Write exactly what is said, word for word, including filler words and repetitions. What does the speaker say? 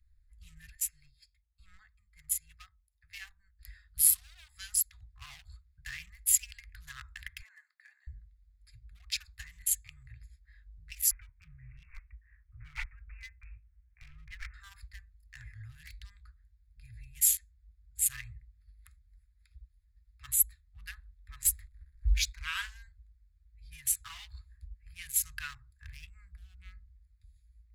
inneres Licht immer intensiver werden, so wirst du auch deine Ziele klar erkennen können. Die Botschaft deines Engels: bist du im Licht, wirst du dir die engelhafte Erleuchtung gewiss sein. Passt, oder? Passt. Strahlen, hier ist auch, hier ist sogar Regenbogen.